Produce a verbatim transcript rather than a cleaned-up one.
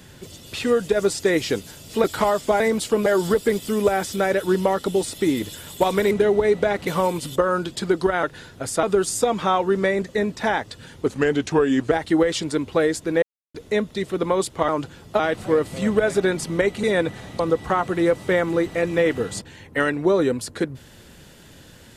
Pure devastation. Flip car flames from there ripping through last night at remarkable speed, while many their way back homes burned to the ground. As others somehow remained intact. With mandatory evacuations in place, the neighborhood empty for the most part, aside for a few residents making in on the property of family and neighbors. Aaron Williams could